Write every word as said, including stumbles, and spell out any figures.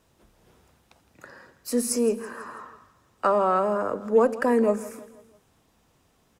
to see uh, what kind of